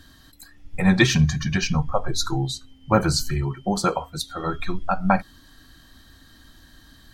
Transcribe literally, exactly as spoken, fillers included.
In addition to traditional public schools, Wethersfield also offers parochial and magnet